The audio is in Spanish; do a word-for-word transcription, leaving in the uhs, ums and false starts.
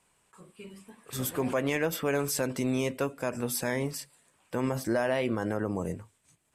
Sus compañeros fueron Santi Nieto, Carlos Sainz, Tomás Lara y Manolo Moreno.